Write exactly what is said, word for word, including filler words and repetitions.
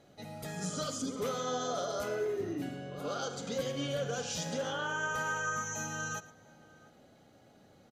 Засыпай под пение дождя.